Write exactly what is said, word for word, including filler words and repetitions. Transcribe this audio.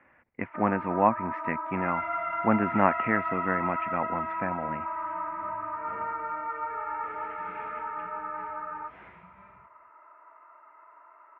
If one is a walking stick, you know, one does not care so very much about one's family.